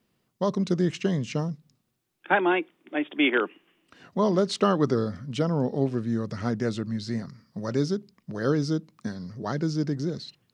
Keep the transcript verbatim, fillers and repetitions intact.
Welcome to the Exchange, John. Hi, Mike. Nice to be here. Well, let's start with a general overview of the High Desert Museum. What is it? Where is it? And why does it exist?